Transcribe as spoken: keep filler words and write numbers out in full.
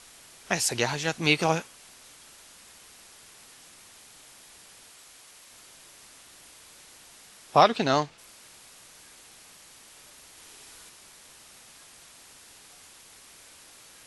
Essa guerra já meio que ela. Claro que não.